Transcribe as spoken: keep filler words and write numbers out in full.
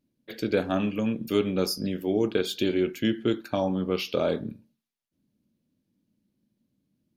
Aspekte der Handlung würden das Niveau der Stereotype kaum übersteigen.